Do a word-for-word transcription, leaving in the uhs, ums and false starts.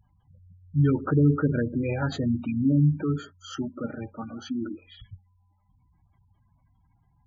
Yo creo que refleja sentimientos súper reconocibles.